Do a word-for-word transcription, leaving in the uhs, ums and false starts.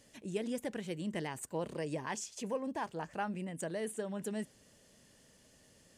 El este președintele Ascor Iași și voluntar la Hram, bineînțeles. Mulțumesc!